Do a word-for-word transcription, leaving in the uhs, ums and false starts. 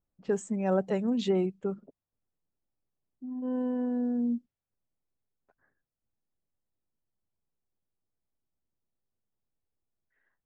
Que assim, ela tem um jeito. Hum,